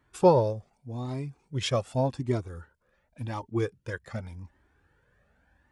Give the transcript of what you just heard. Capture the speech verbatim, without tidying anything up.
Fall, why, we shall fall together, and outwit their cunning.